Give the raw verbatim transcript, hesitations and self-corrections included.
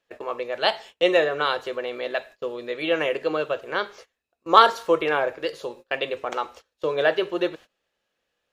இருக்கும் அப்படிங்கிறதுல எந்த விதம்னா ஆட்சேபனையுமே இல்லை. ஸோ இந்த வீடியோ நான் எடுக்கும்போது பார்த்தீங்கன்னா மார்ச் ஃபோர்டீனாக இருக்குது. ஸோ கண்டினியூ பண்ணலாம். ஸோ உங்கள் எல்லாத்தையும் புது